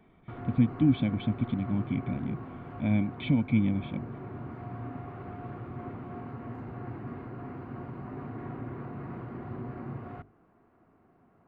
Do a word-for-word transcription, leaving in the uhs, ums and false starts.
Tehát, hogy túlságosan kicsinek van a képernyő. Soha kényelmesebb.